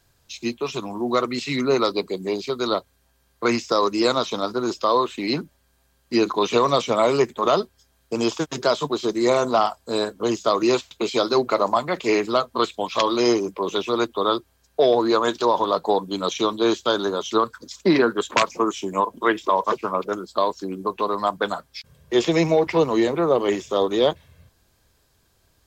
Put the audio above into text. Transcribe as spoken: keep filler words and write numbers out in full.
inscritos en un lugar visible de las dependencias de la Registraduría Nacional del Estado Civil y del Consejo Nacional Electoral. En este caso, pues sería la eh, Registraduría Especial de Bucaramanga, que es la responsable del proceso electoral, obviamente bajo la coordinación de esta delegación y el despacho del señor Registrador Nacional del Estado Civil, doctor Hernán Penales. Ese mismo ocho de noviembre, la Registraduría